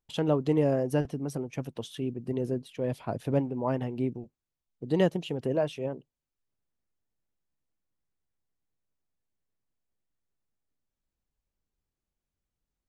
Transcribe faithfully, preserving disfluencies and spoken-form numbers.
عشان لو الدنيا زادت مثلا شاف التصيب، الدنيا زادت شويه في ح- في بند معين هنجيبه، والدنيا هتمشي ما تقلقش يعني.